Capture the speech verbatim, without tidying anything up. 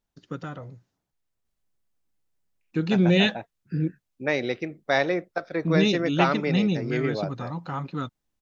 सच बता रहा हूँ, क्योंकि मैं नहीं, लेकिन पहले इतना नहीं, फ्रिक्वेंसी में काम लेकिन भी नहीं नहीं था, नहीं, ये मैं भी वैसे बात बता है। रहा हूँ काम की बात।